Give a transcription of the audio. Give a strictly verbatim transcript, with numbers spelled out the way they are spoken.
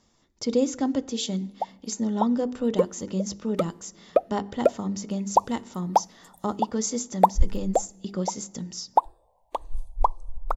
Today's competition is no longer products against products, but platforms against platforms or ecosystems against ecosystems.